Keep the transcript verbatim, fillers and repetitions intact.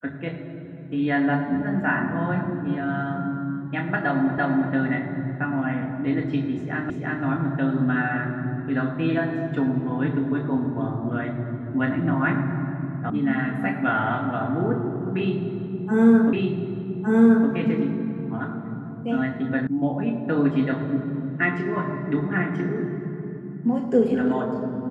Ok, thì à, luật cũng đơn giản thôi. Thì ờ, em bắt đầu bắt đầu một từ này, xong rồi đến lượt chị thì sẽ sẽ nói một từ mà từ đầu tiên trùng với từ cuối cùng của người vừa nãy nói. Đó, như là sách vở, vở bút, bút bi, bút Ừ. bi. Ok Ừ. chưa chị? Đó. Rồi Ok. thì cần mỗi từ chỉ được hai chữ thôi, đúng hai chữ Mỗi từ chỉ là được một.